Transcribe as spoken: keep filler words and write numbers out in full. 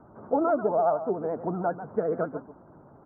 おなんではそうね、こんなちっちゃい絵描く。